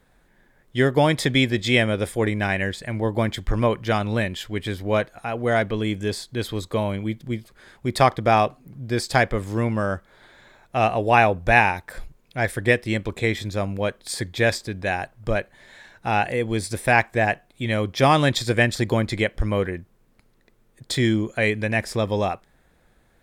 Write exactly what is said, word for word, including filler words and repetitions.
You're going to be the G M of the 49ers, and we're going to promote John Lynch, which is what uh, where I believe this this was going. We we we talked about this type of rumor uh, a while back. I forget the implications on what suggested that, but uh, it was the fact that, you know, John Lynch is eventually going to get promoted to a, the next level up.